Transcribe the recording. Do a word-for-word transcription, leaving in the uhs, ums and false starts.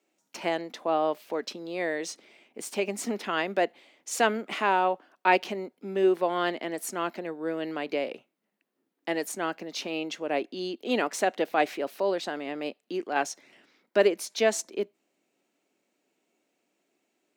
ten, twelve, fourteen years. It's taken some time, but somehow I can move on and it's not going to ruin my day. And it's not going to change what I eat, you know, except if I feel full or something, I may eat less. But it's just, it